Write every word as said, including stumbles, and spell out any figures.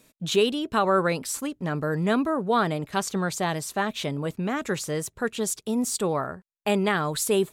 J D Power ranks Sleep Number number one in customer satisfaction with mattresses purchased in-store. And now save